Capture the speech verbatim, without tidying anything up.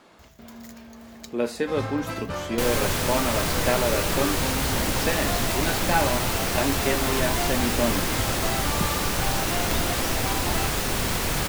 La seva construcció respon a l'escala de tons sencers, una escala en què no hi ha semitons.